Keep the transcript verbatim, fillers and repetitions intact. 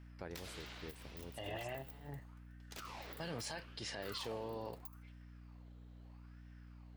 ありますっていうさ思いつきました。えー、まあでもさっき最初